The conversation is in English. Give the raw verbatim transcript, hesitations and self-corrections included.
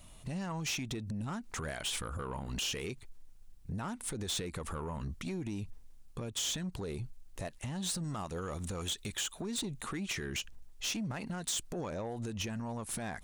Now she did not dress for her own sake, not for the sake of her own beauty, but simply that as the mother of those exquisite creatures, she might not spoil the general effect.